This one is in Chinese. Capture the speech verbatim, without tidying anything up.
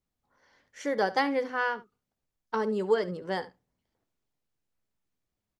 是的，但是他啊，你问你问。